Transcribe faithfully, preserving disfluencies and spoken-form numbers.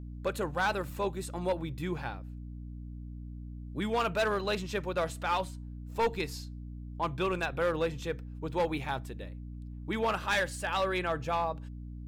but to rather focus on what we do have. We want a better relationship with our spouse. Focus on building that better relationship with what we have today. We want a higher salary in our job.